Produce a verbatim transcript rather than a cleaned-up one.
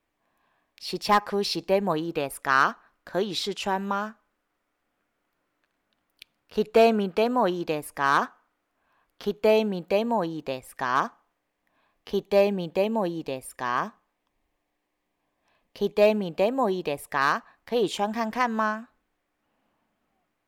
試着してもいいですか？可以試穿吗？着てみてもいいですか？着てみてもいいですか？着てみてもいいですか？着てみてもいいですか？可以穿看看吗？